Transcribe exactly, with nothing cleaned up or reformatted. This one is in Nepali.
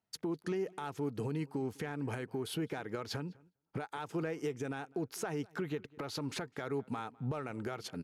स्पुतले आफू धोनीको फ्यान भएको स्वीकार गर्छन् र आफूलाई एकजना उत्साही क्रिकेट प्रशंसकका रूपमा वर्णन गर्छन्।